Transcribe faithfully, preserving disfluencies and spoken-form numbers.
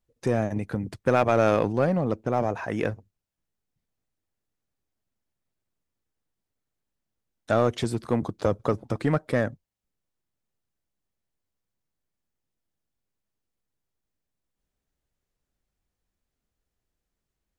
يعني كنت بتلعب على اونلاين ولا بتلعب على الحقيقة؟ اه تشيز دوت كوم، كنت كنت تقييمك كام؟